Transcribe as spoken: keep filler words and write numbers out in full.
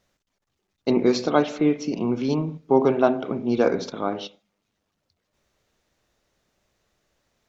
In Österreich fehlt sie in Wien, Burgenland und Niederösterreich.